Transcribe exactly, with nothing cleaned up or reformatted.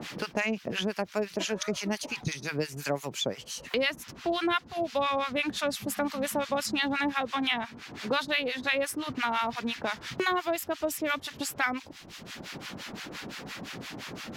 tutaj, że tak powiem, troszeczkę się naćwiczyć, żeby zdrowo przejść. Jest pół na pół, bo większość przystanków jest albo odśnieżonych, albo nie. Gorzej, że jest lód na chodnikach. Na Wojska Polskiego przy przystanku.